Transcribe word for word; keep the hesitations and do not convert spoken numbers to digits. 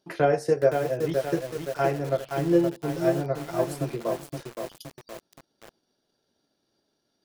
Kreise werden errichtet, eine nach innen und eine nach außen gewandt.